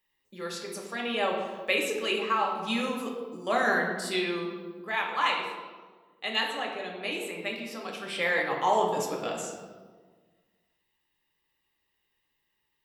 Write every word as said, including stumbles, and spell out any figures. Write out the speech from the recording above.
your schizophrenia, basically how you've learned to grab life. And that's like an amazing, thank you so much for sharing all of this with us.